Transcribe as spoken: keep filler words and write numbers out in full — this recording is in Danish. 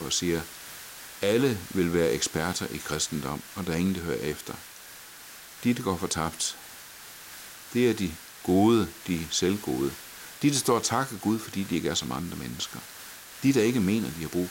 og siger, alle vil være eksperter i kristendom, og der er ingen, der hører efter. De, der går fortabt, det er de gode, de selvgode. De, der står og takker Gud, fordi de ikke er som andre mennesker. De, der ikke mener, de har brug